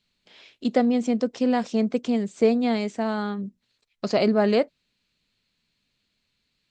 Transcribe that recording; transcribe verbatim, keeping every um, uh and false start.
Y también siento que la gente que enseña esa, o sea, el ballet,